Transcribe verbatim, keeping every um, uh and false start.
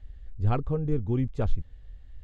ঝাড়খণ্ডের গরিব চাষি